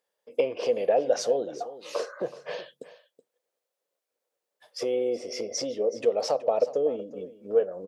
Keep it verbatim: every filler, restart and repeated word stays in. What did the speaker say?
en general las odio. Sí, sí, sí, sí, yo, yo las aparto y, y, y bueno,